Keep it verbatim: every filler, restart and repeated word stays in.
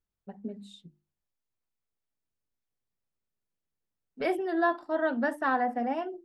ما كملتش. باذن الله اتخرج بس على سلام.